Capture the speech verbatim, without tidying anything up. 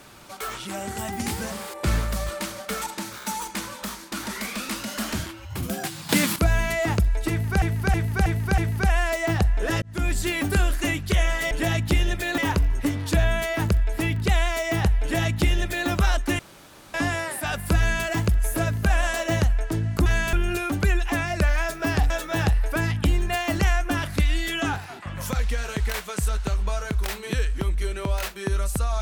يا غبيبة كفاية كفاية كفاية كفاية لا تجد حكاية يا كلمة حكاية حكاية يا كلمة الباطل سفارة سفارة كل بالألامة فإن لا خيرة فكر كيف ستخبرك أمي يمكن قلبي رصاص